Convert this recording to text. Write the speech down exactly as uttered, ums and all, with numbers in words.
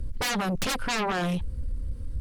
Now then, take her away.